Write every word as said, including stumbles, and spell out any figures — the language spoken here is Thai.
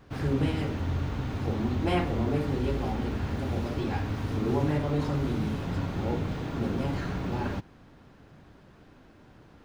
คือแม่ผมแม่ผมไม่เคยเรียกร้องเลยนะแต่ปกติอ่ะผมรู้ว่าแม่ก็ไม่ค่อยมีครับเพราะเหมือนแม่ถามว่า